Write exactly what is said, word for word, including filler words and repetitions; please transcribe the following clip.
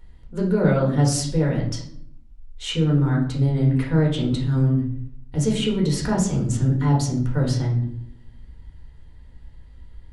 "The girl has spirit," she remarked in an encouraging tone, as if she were discussing some absent person.